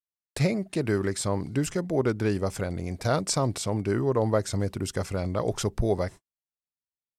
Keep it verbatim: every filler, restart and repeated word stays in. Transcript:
tänker du liksom, du ska både driva förändring internt samtidigt som du och de verksamheter du ska förändra också påverkar